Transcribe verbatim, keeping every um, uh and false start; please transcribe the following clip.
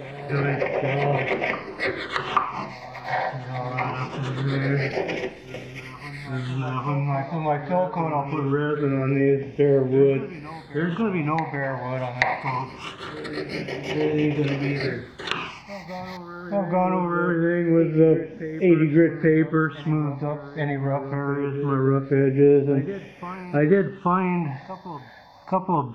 So my cell cone, I'll put resin on these bare wood. There's going to be no bare wood on this coat. There's going to be either. I've gone over everything with the eighty grit paper, smoothed up any rough areas, my rough edges, and I did find a couple of